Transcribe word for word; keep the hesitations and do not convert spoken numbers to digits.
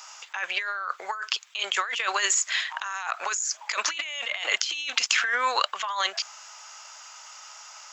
of your work in Georgia was uh, was completed and achieved through volunteering.